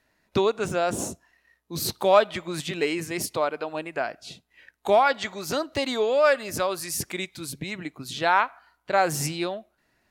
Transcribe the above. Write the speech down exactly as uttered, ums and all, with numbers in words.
todas as os códigos de leis da história da humanidade. Códigos anteriores aos escritos bíblicos já traziam